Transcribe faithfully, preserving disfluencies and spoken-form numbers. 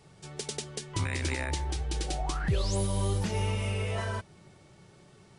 Maniac.